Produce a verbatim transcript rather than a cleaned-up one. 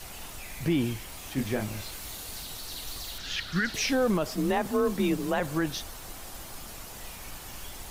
be too generous. Scripture must never be leveraged